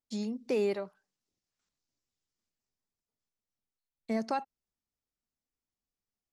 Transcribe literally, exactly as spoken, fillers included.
Dia inteiro. Eu tô